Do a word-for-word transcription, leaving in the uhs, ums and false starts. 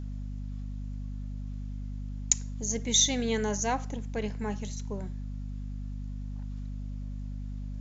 запиши меня на завтра в парикмахерскую